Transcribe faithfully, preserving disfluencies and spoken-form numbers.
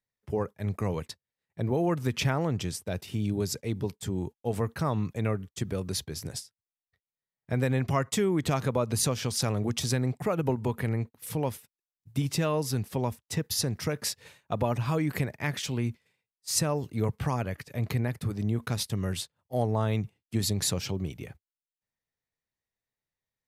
support and grow it? And what were the challenges that he was able to overcome in order to build this business? And then in part two, we talk about The Social Selling, which is an incredible book and full of details and full of tips and tricks about how you can actually sell your product and connect with the new customers online using social media.